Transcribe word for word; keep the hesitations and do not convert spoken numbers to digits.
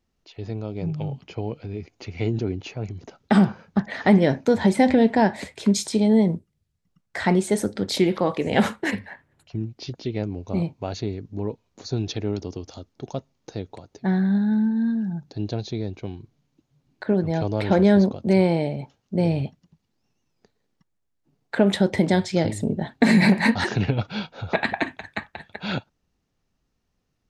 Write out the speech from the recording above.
제 생각엔 어, 음. 저 네, 제 개인적인 취향입니다. 아, 아, 아니요. 또 다시 생각해보니까 김치찌개는 간이 세서 또 질릴 것 같긴 해요. 김치찌개는 뭔가 네. 맛이 뭐, 무슨 재료를 넣어도 다 똑같을 것 같아요. 아, 된장찌개는 좀, 좀 그러네요. 변화를 줄 수 있을 변형, 것 같아요. 네, 네. 네. 그럼 저 된장찌개 아무튼 하겠습니다. 아 그래요?